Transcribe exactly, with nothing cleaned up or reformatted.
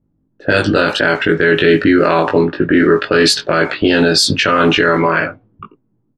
Ted left after their debut album to be replaced by pianist John Jeremiah.